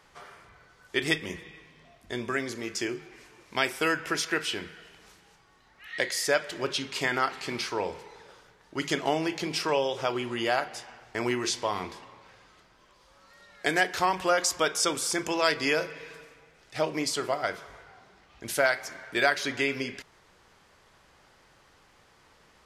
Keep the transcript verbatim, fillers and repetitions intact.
It hit me and brings me to my third prescription. Accept what you cannot control. We can only control how we react and we respond. And that complex but so simple idea helped me survive. In fact, it actually gave me